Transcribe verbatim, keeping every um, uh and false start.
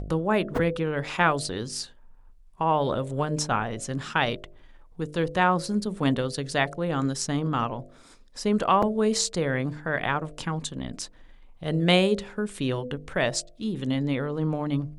The white regular houses, all of one size and height, with their thousands of windows exactly on the same model, seemed always staring her out of countenance, and made her feel depressed even in the early morning.